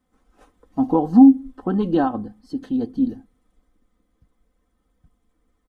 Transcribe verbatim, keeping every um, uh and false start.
Encore vous, prenez garde! s'écria-t-il.